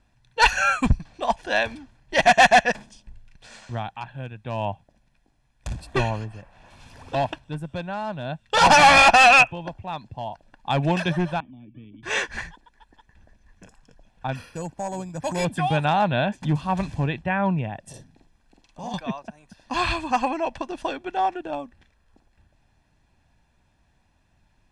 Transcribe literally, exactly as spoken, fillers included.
No, not them. Yes. Right, I heard a door. Which door is it? Oh, there's a banana above a plant pot. I wonder who that might be. I'm still following the floating banana. You haven't put it down yet. Oh, God, I need to... Oh, how have I not put the floating banana down?